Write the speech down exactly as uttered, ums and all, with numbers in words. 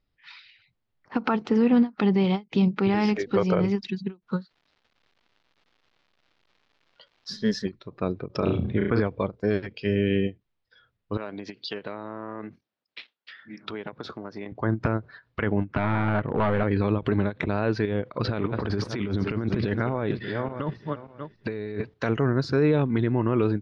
Aparte, eso era una perdera de tiempo ir a Sí, ver sí, exposiciones total. de otros grupos. Sí, sí, total, total. Y pues y aparte de que, o sea, ni siquiera tuviera pues como así en cuenta preguntar o haber avisado la primera clase, o sea, algo por ese estilo, simplemente llegaba y no, bueno, de tal reunión este día, mínimo uno de los